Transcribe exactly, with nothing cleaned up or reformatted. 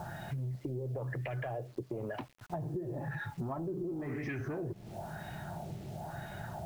C E O Doctor Pata has to say now. Wonderful lecture, sir.